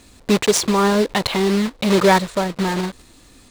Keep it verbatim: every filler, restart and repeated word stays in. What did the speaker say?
Beatrice smiled at him in a gratified manner.